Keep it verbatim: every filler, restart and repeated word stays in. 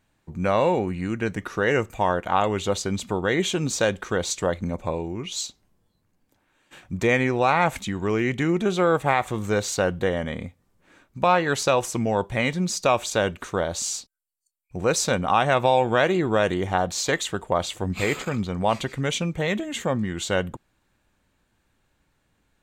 No, you did the creative part. I was just inspiration, said Chris, striking a pose. Danny laughed. You really do deserve half of this, said Danny. Buy yourself some more paint and stuff, said Chris. Listen, I have already ready had six requests from patrons and want to commission paintings from you, said